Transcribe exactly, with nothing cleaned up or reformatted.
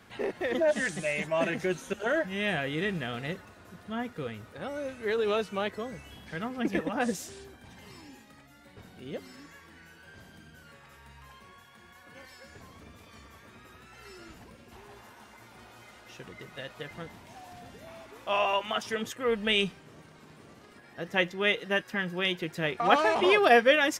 Put your name on it, good sir. Yeah, you didn't own it. It's my coin. Well, it really was my coin. I don't think it was. Yep. Should have did that different. Oh, mushroom screwed me. That tight way. That turns way too tight. Oh. What have you, Evan? I